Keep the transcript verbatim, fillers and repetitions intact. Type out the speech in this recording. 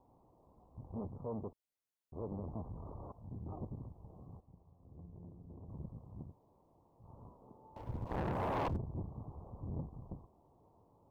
처음부터